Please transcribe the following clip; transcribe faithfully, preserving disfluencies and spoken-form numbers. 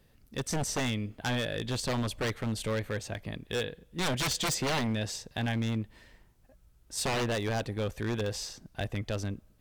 It's insane. I just almost break from the story for a second. It, you know, just, just hearing this, and I mean, sorry that you had to go through this, I think doesn't